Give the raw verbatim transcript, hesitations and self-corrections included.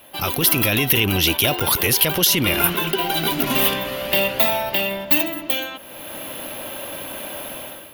Ακούς την καλύτερη μουσική από χτες και από σήμερα.